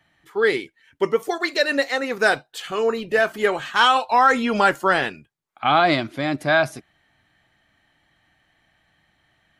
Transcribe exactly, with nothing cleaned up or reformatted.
Pre. But before we get into any of that, Tony Defeo, how are you, my friend? I am fantastic.